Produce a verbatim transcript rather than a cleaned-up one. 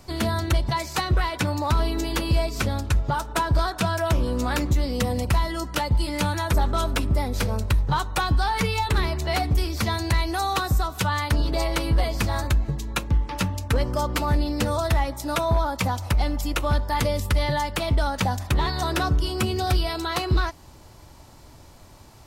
Yeah, make I shine bright, no more humiliation. Papa God borrow him one trillion. Make I look like Ilona's above detention. Papa God hear my petition. I know I suffer, I need elevation. Wake up morning, no light, no water. Empty pot, they stay like a daughter. Landlord knocking, you know, yeah, my man.